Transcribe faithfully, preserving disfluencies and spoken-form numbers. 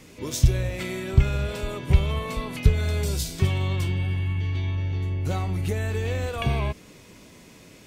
We'll stay above the storm, and we get it all.